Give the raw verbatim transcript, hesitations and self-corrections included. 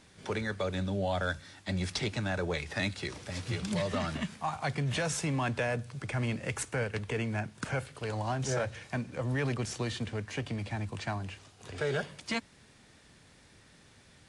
Putting your boat in the water, and you've taken that away. Thank you. Thank you. Well done. I, I can just see my dad becoming an expert at getting that perfectly aligned, yeah. so, and a really good solution to a tricky mechanical challenge. Tina?